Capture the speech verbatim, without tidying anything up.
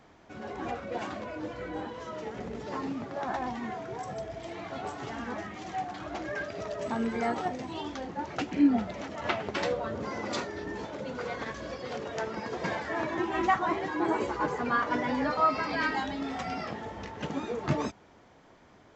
Amblag. Kasama ka ng loob.